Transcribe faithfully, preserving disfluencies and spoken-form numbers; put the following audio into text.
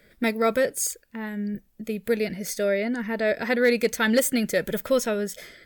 Meg Roberts, um, the brilliant historian. I had a I had a really good time listening to it, but of course I was